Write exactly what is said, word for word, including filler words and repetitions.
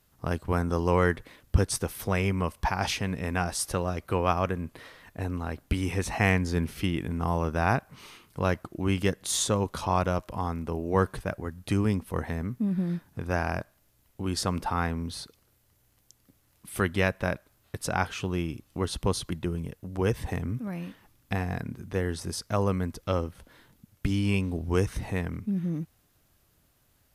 Like when the Lord puts the flame of passion in us to like go out and, and like be his hands and feet and all of that. Like we get so caught up on the work that we're doing for him mm-hmm. that we sometimes forget that it's actually, we're supposed to be doing it with him. Right. And there's this element of being with him mm-hmm.